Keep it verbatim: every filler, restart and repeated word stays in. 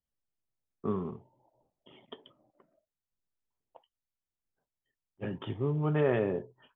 うん。いや、自分もね、